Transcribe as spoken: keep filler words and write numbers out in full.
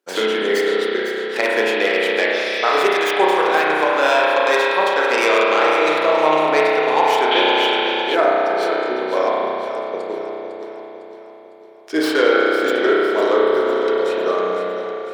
Geen functioneringsgesprek. Maar we zitten dus kort voor het einde van, uh, van deze transferperiode. Maar je ligt allemaal nog een beetje te behapstukken. Ja, het is uh, goed op baan. Ja, dat goed. Het is, uh, het is druk, maar leuk.